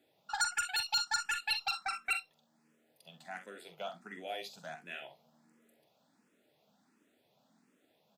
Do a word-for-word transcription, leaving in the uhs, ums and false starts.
And cacklers have gotten pretty wise to that now.